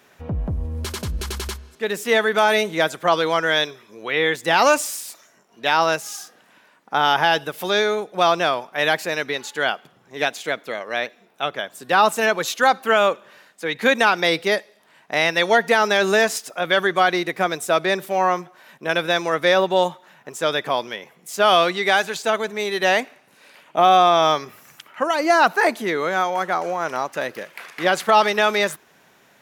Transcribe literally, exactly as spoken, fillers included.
It's good to see everybody. You guys are probably wondering, where's Dallas? Dallas uh, had the flu. Well, no, it actually ended up being strep. He got strep throat, right? Okay, so Dallas ended up with strep throat, so he could not make it. And they worked down their list of everybody to come and sub in for him. None of them were available, and so they called me. So you guys are stuck with me today. Um, hooray, yeah, thank you. I got one, I'll take it. You guys probably know me as